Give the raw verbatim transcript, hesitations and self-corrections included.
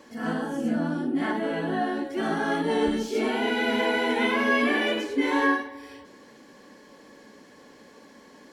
'Cause you're never gonna change.